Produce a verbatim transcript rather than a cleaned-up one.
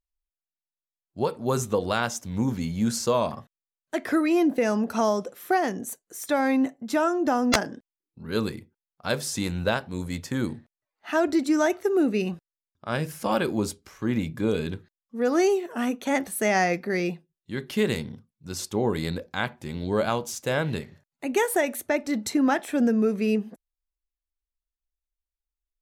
What was the last movie you saw? A Korean film called Friends, starring Jang Dong-gun. Really? I've seen that movie too. How did you like the movie? I thought it was pretty good. Really? I can't say I agree. You're kidding. The story and acting were outstanding. I guess I expected too much from the movie.